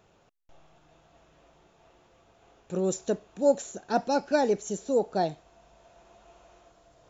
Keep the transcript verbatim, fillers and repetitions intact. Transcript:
просто покс апокалипсис okko